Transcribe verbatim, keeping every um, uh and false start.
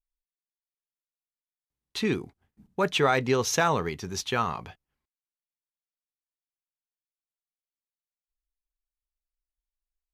two. What's your ideal salary to this job?